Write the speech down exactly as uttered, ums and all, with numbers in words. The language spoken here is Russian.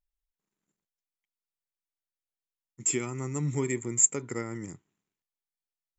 диана на море в инстаграме